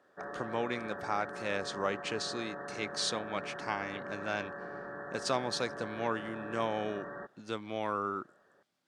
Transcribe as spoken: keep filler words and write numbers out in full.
promoting the podcast righteously takes so much time, and then it's almost like the more you know, the more